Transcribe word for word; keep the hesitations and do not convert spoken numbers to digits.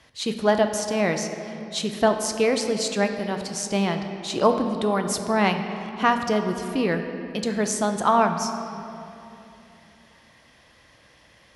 She fled upstairs. She felt scarcely strength enough to stand. She opened the door and sprang, half dead with fear, into her son's arms.